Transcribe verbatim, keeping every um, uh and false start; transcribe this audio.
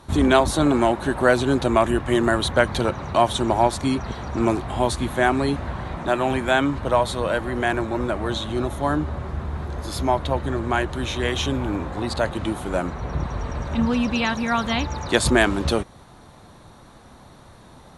Chief Nelson, I'm an Oak Creek resident. I'm out here paying my respect to the Officer Michalski and the Michalski family. Not only them, but also every man and woman that wears a uniform. It's a small token of my appreciation and the least I could do for them. And will you be out here all day? Yes, ma'am, until